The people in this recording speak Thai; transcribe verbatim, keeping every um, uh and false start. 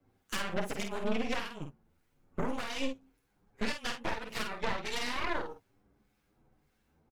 อ่านบทสรุปวันนี้หรือยังรู้ไหมเรื่องนั้นกลายเป็นข่าวใหญ่ไปแล้ว